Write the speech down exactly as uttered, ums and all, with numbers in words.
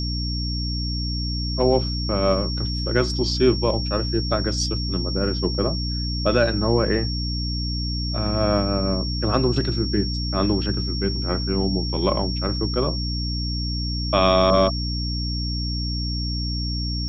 هو في كان في اجازه الصيف بقى ومش عارف ايه بتاع اجازه الصيف من المدارس وكده. بدا ان هو ايه، آه كان عنده مشاكل في البيت، كان عنده مشاكل في البيت ومش عارف ايه، امه مطلقه ومش عارف ايه وكده. ف